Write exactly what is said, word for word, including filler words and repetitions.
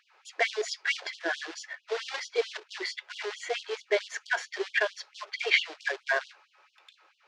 Spain's Sprinter vans were used in the boost by Mercedes-Benz Custom Transportation Program.